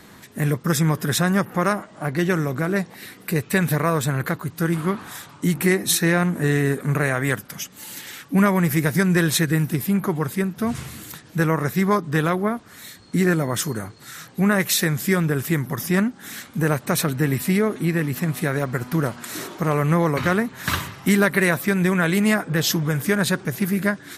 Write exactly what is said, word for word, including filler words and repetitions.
en los próximos tres años para aquellos locales que estén cerrados en el casco histórico y que sean eh, reabiertos. Una bonificación del setenta y cinco por ciento de los recibos del agua y de la basura. Una exención del cien por ciento de las tasas de I C I O y de licencia de apertura para los nuevos locales y la creación de una línea de subvenciones específicas